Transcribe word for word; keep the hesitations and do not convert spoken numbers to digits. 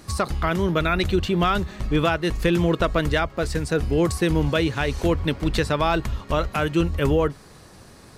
सख्त कानून बनाने की उठी मांग। विवादित फिल्म उड़ता पंजाब पर सेंसर बोर्ड से मुंबई हाई कोर्ट ने पूछे सवाल और अर्जुन अवार्ड